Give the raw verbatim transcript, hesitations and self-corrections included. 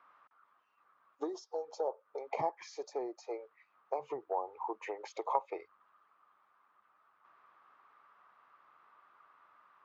This ends up incapacitating everyone who drinks the coffee.